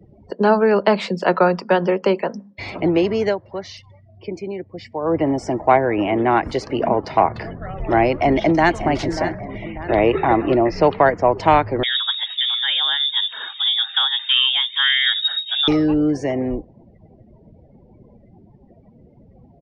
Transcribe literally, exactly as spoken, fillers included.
no real actions are going to be undertaken. And maybe they'll push, continue to push forward in this inquiry and not just be all talk, right? And and that's my concern, right? Um, you know, so far it's all talk and news and